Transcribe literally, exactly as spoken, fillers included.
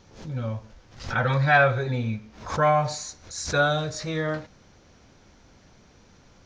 you know, I don't have any cross studs here.